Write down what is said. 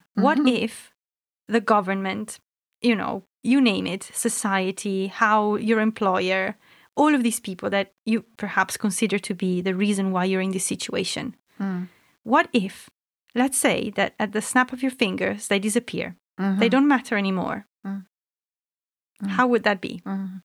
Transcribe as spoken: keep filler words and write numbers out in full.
What mm-hmm. if the government, you know, you name it, society, how your employer, all of these people that you perhaps consider to be the reason why you're in this situation. Mm. What if, let's say that at the snap of your fingers, they disappear. Mm-hmm. They don't matter anymore. Mm. Mm. How would that be? Mm.